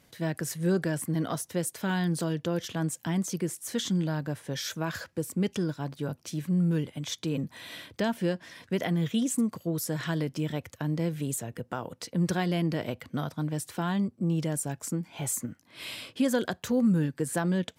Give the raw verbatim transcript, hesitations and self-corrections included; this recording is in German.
Werkes Würgersen in Ostwestfalen soll Deutschlands einziges Zwischenlager für schwach bis mittelradioaktiven Müll entstehen. Dafür wird eine riesengroße Halle direkt an der Weser gebaut, im Dreiländereck Nordrhein-Westfalen, Niedersachsen, Hessen. Hier soll Atommüll gesammelt